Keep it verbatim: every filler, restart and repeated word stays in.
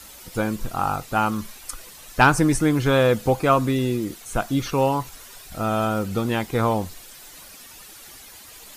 cent a tam, tam si myslím, že pokiaľ by sa išlo uh, do nejakého